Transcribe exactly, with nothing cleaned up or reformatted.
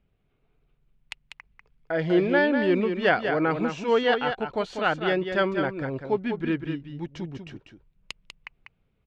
Ahinnan mmienu bi a wɔn ahosuo yɛ akokɔ sradeɛ ntam na kanko bibire bi butubutu.